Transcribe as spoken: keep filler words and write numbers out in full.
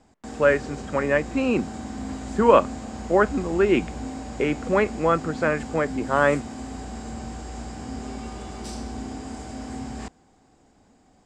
play since twenty nineteen. Tua, fourth in the league, a zero point one percentage point behind